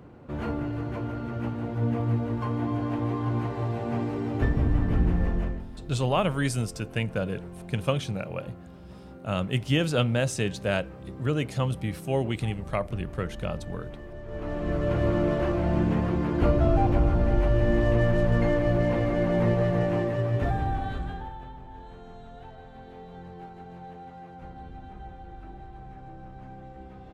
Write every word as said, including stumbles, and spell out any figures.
There's a lot of reasons to think that it can function that way. Um, it gives a message that really comes before we can even properly approach God's Word.